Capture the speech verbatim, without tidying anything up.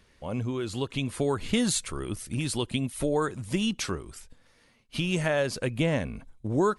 one who is looking for his truth. He's looking for the truth. He has, again, worked